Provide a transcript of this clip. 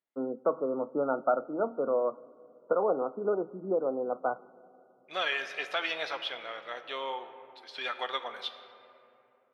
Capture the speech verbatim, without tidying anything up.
un toque de emoción al partido, pero, pero bueno, así lo decidieron en La Paz. No, es, está bien esa opción, la verdad, yo estoy de acuerdo con eso.